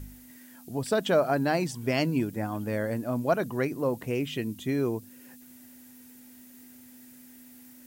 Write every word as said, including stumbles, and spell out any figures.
Well, such a, a nice venue down there, and um, what a great location too.